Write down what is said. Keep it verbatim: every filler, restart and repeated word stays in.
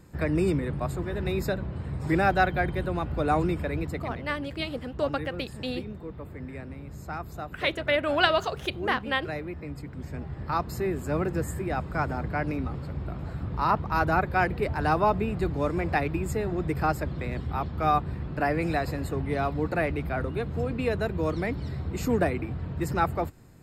करनी है मेरे पास। वो कहते नहीं सर बिना आधार कार्ड के तो हम आपको अलाउ नहीं करेंगे चेक।ก่อนหน้านี้ก็ยังเห็นทำตัวปกติดีใครจะไปรู้ล่ะว่าเขาคิดแบบนั้น प्राइवेट इंस्टीट्यूशन आपसे जबरदस्ती आपका आधार कार्ड नहीं मांग सकता। आप आधार कार्ड के अलावा भी जो गवर्नमेंट आईडी है वो दिखा सकते हैं। आपका ड्राइविंग लाइसेंस हो गया, वोटर आईडी कार्ड हो गया, कोई भी अदर गवर्नमेंट इशूड आईडी जिसमें आपका